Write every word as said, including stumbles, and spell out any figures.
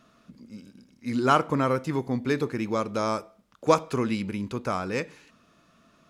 l'arco narrativo completo che riguarda quattro libri in totale,